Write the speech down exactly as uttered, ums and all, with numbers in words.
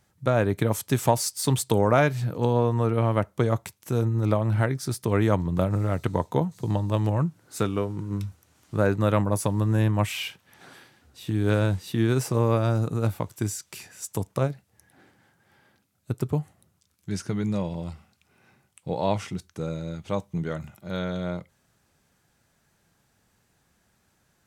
bærekraftig fast som står der, og når du har vært på jakt en lang helg, så står det jammen der når du er tilbake også, på mandag morgen, selv om verden har ramlet sammen i mars tjue tjue, så det er faktisk stått der etterpå. Vi skal begynne å, å avslutte praten, Bjørn. Eh,